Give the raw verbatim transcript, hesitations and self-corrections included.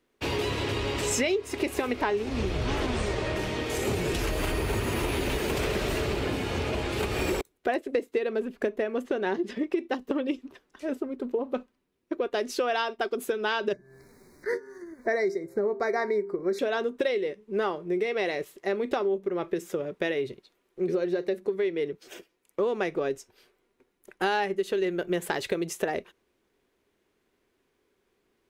Gente, que esse homem tá lindo. Parece besteira, mas eu fico até emocionada. Que ele tá tão lindo. Eu sou muito boba. Eu vou vontade de chorar, não tá acontecendo nada. Pera aí, gente, senão eu vou pagar mico. Vou chorar no trailer. Não, ninguém merece. É muito amor por uma pessoa. Pera aí, gente. Os olhos já até ficou vermelho. Oh my god. Ai, deixa eu ler mensagem que eu me distraio.